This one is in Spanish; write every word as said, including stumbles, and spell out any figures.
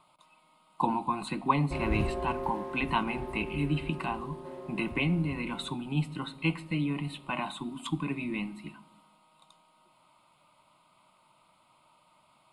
Como consecuencia de estar completamente edificado, depende de los suministros exteriores para su supervivencia.